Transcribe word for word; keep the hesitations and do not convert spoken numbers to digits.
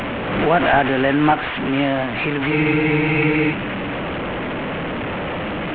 What are the landmarks near Hillview?